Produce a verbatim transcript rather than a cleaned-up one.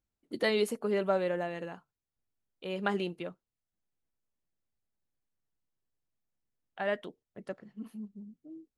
Yo también hubiese escogido el babero, la verdad. Es más limpio. Ahora tú, me toca.